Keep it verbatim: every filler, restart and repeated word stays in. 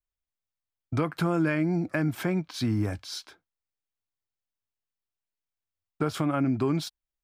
Doktor Lang empfängt Sie jetzt. Das von einem Dunst